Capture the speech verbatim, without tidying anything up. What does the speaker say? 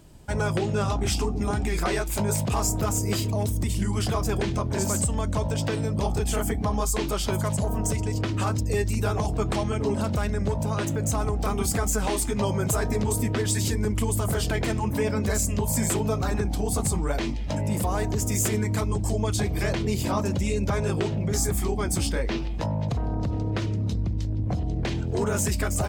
In einer Runde hab ich stundenlang gereiert, find es passt, dass ich auf dich lyrisch grad herunter bis. Weil zum Account erstellen brauchte Traffic Mamas Unterschrift. Ganz offensichtlich hat er die dann auch bekommen und hat deine Mutter als Bezahlung dann durchs ganze Haus genommen. Seitdem muss die Bitch sich in dem Kloster verstecken und währenddessen nutzt die Sohn dann einen Toaster zum Rappen. Die Wahrheit ist, die Szene kann nur Koma-Jack retten. Ich rate dir, in deine Roten ein bisschen Floh reinzustecken. Oder sich ganz